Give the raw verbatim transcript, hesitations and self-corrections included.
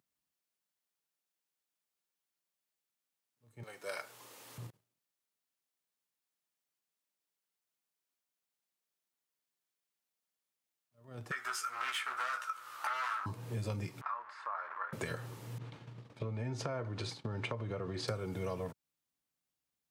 Looking like that. I'm going to take this and make sure that arm is on the outside right there. So on the inside, we're just we're in trouble. We got to reset it and do it all over.